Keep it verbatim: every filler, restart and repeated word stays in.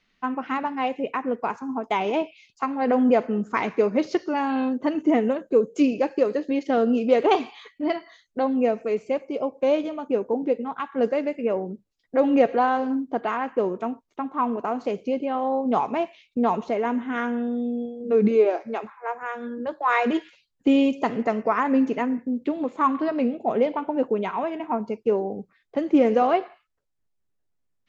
trong có hai ba ngày thì áp lực quá xong họ chạy ấy, xong rồi đồng nghiệp phải kiểu hết sức là thân thiện nữa, kiểu chỉ các kiểu cho vì sợ nghỉ việc ấy. Nên đồng nghiệp với sếp thì ok, nhưng mà kiểu công việc nó áp lực ấy, với kiểu đồng nghiệp là thật ra là kiểu trong trong phòng của tao sẽ chia theo nhóm ấy, nhóm sẽ làm hàng nội địa, nhóm làm hàng nước ngoài đi, thì chẳng chẳng quá mình chỉ làm chung một phòng thôi, mình cũng có liên quan công việc của nhau ấy, nên họ sẽ kiểu thân thiện rồi ấy.